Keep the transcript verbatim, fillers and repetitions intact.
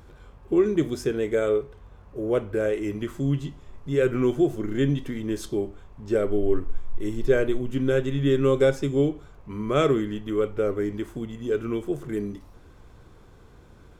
holnde fu Sénégal wadda e ndefuuji ɗi aduna fof rendi to UNESCO jaabowol e hitande ujunnaje ɗiɗi e nogas e goo maaroye liɗɗi waddama e ndefuuji ɗi aduna fof rendi